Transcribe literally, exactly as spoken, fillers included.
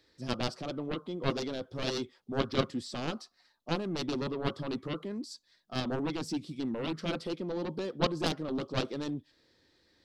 Is how that's kind of been working? Or are they going to play more Joe Toussaint on him, maybe a little bit more Tony Perkins? Um, or are we going to see Keegan Murray try to take him a little bit? What is that going to look like? And then